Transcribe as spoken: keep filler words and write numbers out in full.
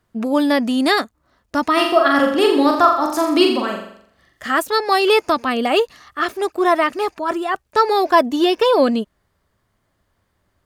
बोल्न दिइनँ? तपाईँको आरोपले म त अचम्भित भएँ। खासमा मैले तपाईँलाई आफ्नो कुरा राख्ने पर्याप्त मौका दिएकै हो नि।